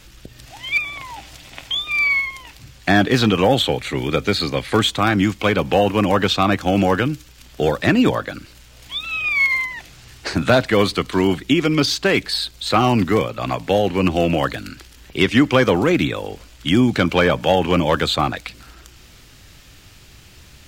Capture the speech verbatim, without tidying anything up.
And isn't it also true that this is the first time you've played a Baldwin Orgasonic home organ? Or any organ? That goes to prove even mistakes sound good on a Baldwin home organ. If you play the radio, you can play a Baldwin Orgasonic.